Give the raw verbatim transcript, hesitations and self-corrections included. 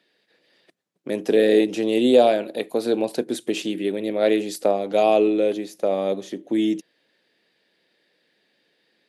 Mentre ingegneria è, è cose molto più specifiche, quindi magari ci sta G A L, ci sta circuiti.